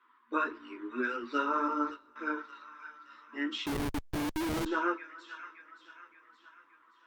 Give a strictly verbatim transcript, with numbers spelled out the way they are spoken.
But you will love her, and she will love you.